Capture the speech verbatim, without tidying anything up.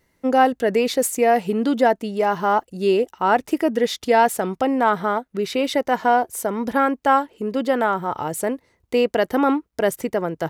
बङ्गाल प्रदेशस्य हिन्दु जातीयाः, ये आर्थिकदृष्ट्या सम्पन्नाः, विशेषतः सम्भ्रान्ता हिन्दुजनाः आसन्, ते प्रथमं प्रस्थितवन्तः।